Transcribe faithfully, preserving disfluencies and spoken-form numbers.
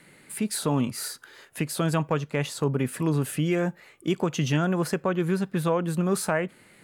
Ficções. Ficções é um podcast sobre filosofia e cotidiano, e você pode ouvir os episódios no meu site,